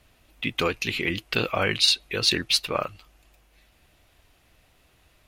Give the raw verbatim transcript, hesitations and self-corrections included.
Die deutlich älter als er selbst waren.